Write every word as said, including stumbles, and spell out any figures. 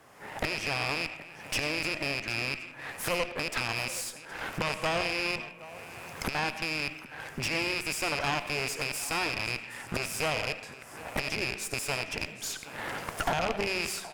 and John, James and Andrew, Philip and Thomas, Bartholomew, Matthew, James the son of Alphaeus, and Simon the Zealot, and Judas the son of James. All these